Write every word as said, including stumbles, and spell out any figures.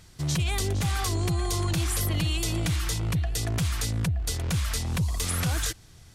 Чем-то унесли.